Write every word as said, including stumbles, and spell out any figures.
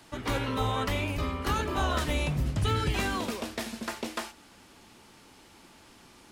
Good morning, good morning to you.